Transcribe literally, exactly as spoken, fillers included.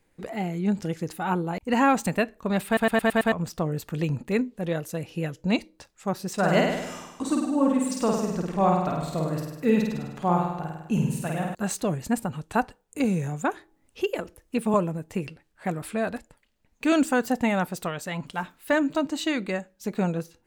Det är ju inte riktigt för alla. I det här avsnittet kommer jag fram om stories på LinkedIn, där det alltså är helt nytt för oss i Sverige. Och så går det förstås inte att prata om stories utan att prata Instagram, där stories nästan har tagit över helt i förhållande till själva flödet. Grundförutsättningarna för stories är enkla. femton till tjugo sekunders